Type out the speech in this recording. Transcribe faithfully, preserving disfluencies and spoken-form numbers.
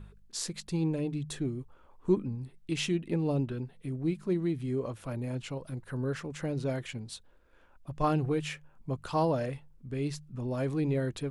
sixteen ninety-two, Houghton issued in London a weekly review of financial and commercial transactions, upon which Macaulay based the lively narrative